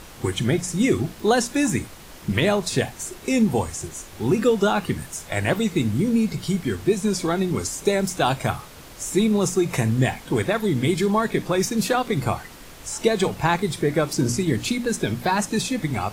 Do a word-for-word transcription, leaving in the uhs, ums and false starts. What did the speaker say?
which makes you less busy. Mail checks, invoices, legal documents, and everything you need to keep your business running with Stamps dot com. Seamlessly connect with every major marketplace and shopping cart. Schedule package pickups and see your cheapest and fastest shipping options